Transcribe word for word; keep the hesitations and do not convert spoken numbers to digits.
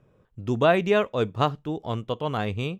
Dubai দিয়াৰ অভ্যাসটো অন্তত নাইহে